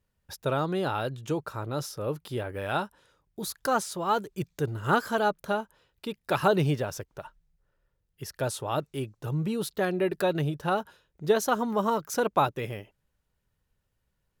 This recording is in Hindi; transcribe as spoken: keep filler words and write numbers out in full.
रेस्तरां में आज जो खाना सर्व किया गया उसका स्वाद इतना खराब था कि कहा नहीं जा सकता। इसका स्वाद एकदम भी उस स्टैंडर्ड का नहीं था जैसा हम वहाँ अक्सर पाते हैं।